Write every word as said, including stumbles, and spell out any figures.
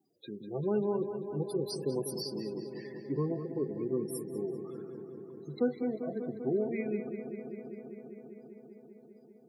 名前はもちろん知ってますし、いろんなところで見るんですけど、具体的にあれってどういう